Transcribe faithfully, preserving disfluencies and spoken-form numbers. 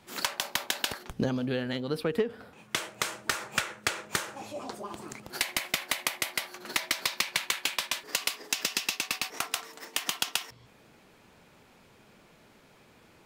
Now I'm going to do it at an angle this way too.